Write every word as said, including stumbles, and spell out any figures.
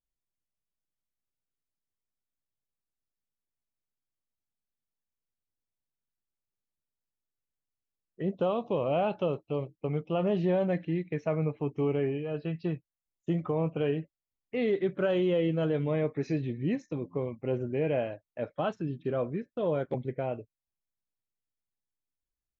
Então, pô, é, tô, tô, tô me planejando aqui, quem sabe no futuro aí a gente se encontra aí. E, e para ir aí na Alemanha eu preciso de visto? Como brasileiro é, é fácil de tirar o visto ou é complicado?